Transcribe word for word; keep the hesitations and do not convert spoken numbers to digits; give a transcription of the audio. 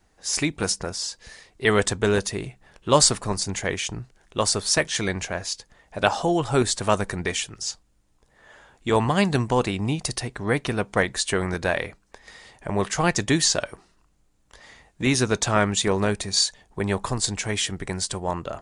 sleeplessness, irritability, loss of concentration, loss of sexual interest, and a whole host of other conditions. Your mind and body need to take regular breaks during the day, and will try to do so. These are the times you'll notice when your concentration begins to wander.